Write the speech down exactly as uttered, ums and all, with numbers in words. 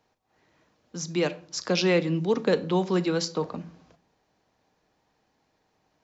сбер скажи оренбурга до владивостока